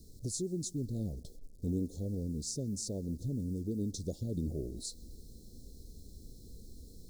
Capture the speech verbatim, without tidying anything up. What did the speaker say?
The servants went out, and when Connor and his sons saw them coming, they went into the hiding holes.